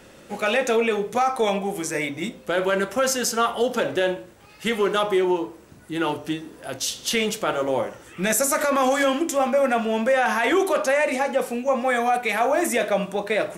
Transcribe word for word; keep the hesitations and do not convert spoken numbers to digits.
ukaleta ule upako wa nguvu zaidi. But when the person is not open, then he will not be able, you know, be uh, changed by the Lord. Na sasa kama huyo mtu ambaye unamuombea hayuko tayari, hajafungua moyo wake, hawezi akampokea.